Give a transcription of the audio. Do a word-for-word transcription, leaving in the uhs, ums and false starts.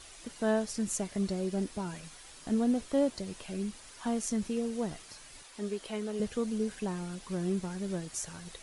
The first and second day went by, and when the third day came, Hyacinthia wept, and became a little blue flower growing by the roadside.